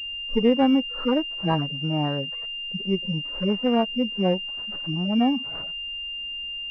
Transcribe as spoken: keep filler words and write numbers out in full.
To live on the flip side of marriage, that you can treasure up your jokes with someone else.